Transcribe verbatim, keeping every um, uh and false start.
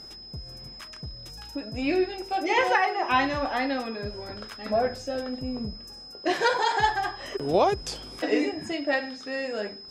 Do you even fucking Yes, know? I know. I know. I know when it was born. March seventeenth. What? Isn't Saint Patrick's Day like